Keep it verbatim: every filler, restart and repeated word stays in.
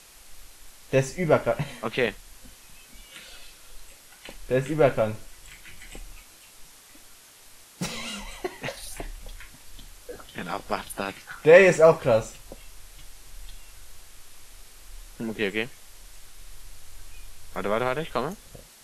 Der ist überkrank. Okay. Der ist überkrank. Genau, Bastard. Der hier ist auch krass. Okay, okay. Warte, warte, warte, ich komme.